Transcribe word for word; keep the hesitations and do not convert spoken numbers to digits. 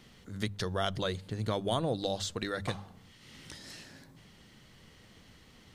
Victor Radley. Do you think I won or lost? What do you reckon?